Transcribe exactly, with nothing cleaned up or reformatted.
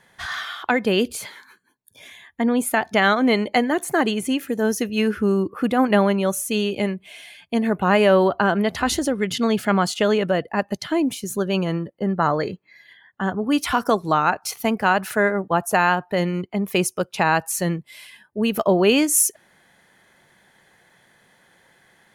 our date and we sat down, and, and that's not easy for those of you who, who don't know, and you'll see in, in her bio, um, Natasha's originally from Australia, but at the time she's living in, in Bali. Uh, we talk a lot, thank God for WhatsApp and, and Facebook chats. And we've always